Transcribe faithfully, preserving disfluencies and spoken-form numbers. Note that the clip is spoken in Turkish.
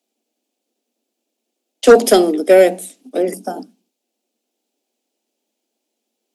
Çok tanıdık, evet. O yüzden.